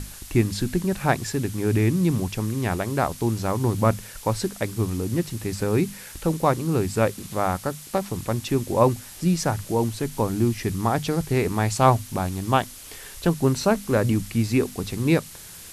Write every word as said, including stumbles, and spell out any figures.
Thiền sư Thích Nhất Hạnh sẽ được nhớ đến như một trong những nhà lãnh đạo tôn giáo nổi bật, có sức ảnh hưởng lớn nhất trên thế giới. Thông qua những lời dạy và các tác phẩm văn chương của ông, di sản của ông sẽ còn lưu truyền mãi cho các thế hệ mai sau, bà nhấn mạnh. Trong cuốn sách là Điều kỳ diệu của chánh niệm,